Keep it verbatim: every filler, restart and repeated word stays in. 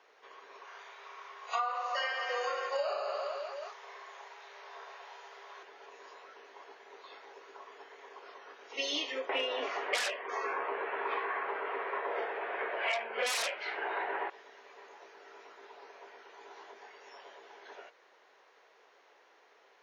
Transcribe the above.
of the notebook. Three rupees X and let